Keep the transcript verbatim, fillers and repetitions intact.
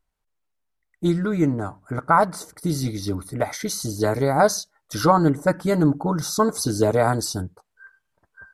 Illu yenna: Lqaɛa ad d-tefk tizegzewt, leḥcic s zzerriɛa-s, ttjuṛen lfakya n mkul ṣṣenf s zzerriɛa-nsent.